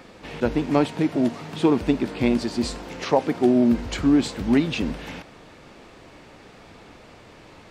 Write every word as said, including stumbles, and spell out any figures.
I think most people sort of think of Cairns as this tropical tourist region.